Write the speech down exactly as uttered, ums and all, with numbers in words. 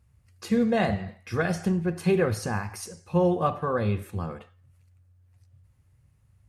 Two men dressed in potato sacks pull a parade float.